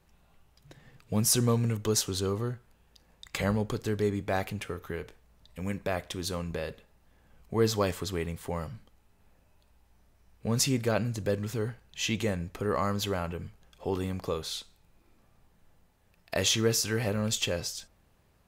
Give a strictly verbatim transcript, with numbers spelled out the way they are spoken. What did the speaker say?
Once their moment of bliss was over, Caramel put their baby back into her crib and went back to his own bed, where his wife was waiting for him. Once he had gotten into bed with her, she again put her arms around him, holding him close. As she rested her head on his chest,